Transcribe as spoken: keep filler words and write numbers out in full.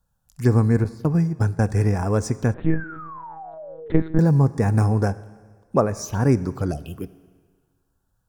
जब मेरो सबैभन्दा धेरै आवश्यकता थियो त्यसबेला म त्यहाँ नहुँदा मलाई साह्रै दुःख लागेको थियो।